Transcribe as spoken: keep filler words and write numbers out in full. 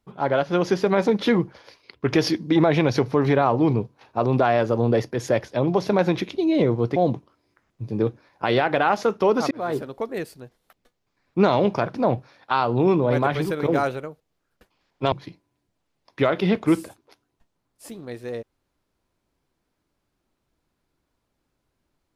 A graça é você ser mais antigo. Porque, se, imagina, se eu for virar aluno, aluno da E S A, aluno da SpaceX, eu não vou ser mais antigo que ninguém, eu vou ter combo. Entendeu? Aí a graça toda ah, se vai. Isso é no começo, né? Não, claro que não. A aluno, a mas imagem do você não cão. Engaja, não? Não, filho. Pior que recruta. Sim, mas é...